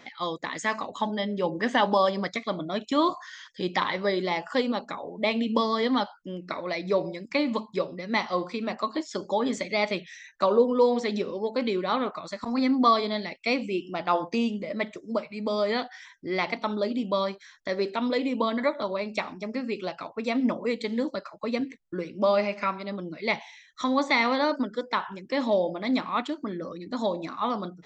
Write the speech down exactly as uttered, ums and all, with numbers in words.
Ừ, tại sao cậu không nên dùng cái phao bơi nhưng mà chắc là mình nói trước. Thì tại vì là khi mà cậu đang đi bơi á mà, ừm, cậu lại dùng những cái vật dụng để mà, ừ, khi mà có cái sự cố gì xảy ra thì cậu luôn luôn sẽ dựa vô cái điều đó rồi cậu sẽ không có dám bơi. Cho nên là cái việc mà đầu tiên để mà chuẩn bị đi bơi á là cái tâm lý đi bơi. Tại vì tâm lý đi bơi nó rất là quan trọng trong cái việc là cậu có dám nổi ở trên nước và cậu có dám tập luyện bơi hay không. Cho nên mình nghĩ là không có sao hết á, mình cứ tập những cái hồ mà nó nhỏ trước, mình lựa những cái hồ nhỏ và mình